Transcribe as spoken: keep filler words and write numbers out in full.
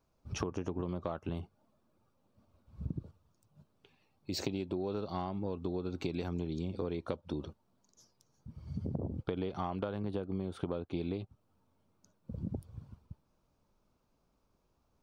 छोटे टुकड़ों में काट लें। इसके लिए दो अदद आम और दो अदद केले हमने लिए और एक कप दूध। पहले आम डालेंगे जग में, उसके बाद केले,